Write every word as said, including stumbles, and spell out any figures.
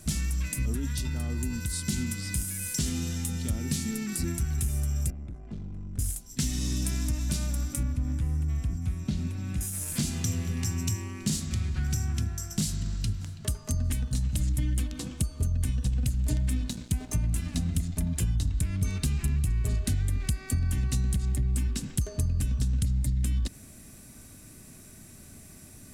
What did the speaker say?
Original roots music. Can't refuse it.